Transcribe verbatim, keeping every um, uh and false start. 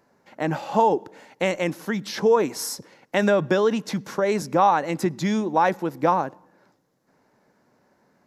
and hope and, and free choice and the ability to praise God and to do life with God.